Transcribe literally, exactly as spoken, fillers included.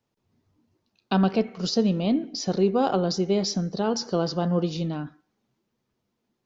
Amb aquest procediment s'arriba a les idees centrals que les van originar.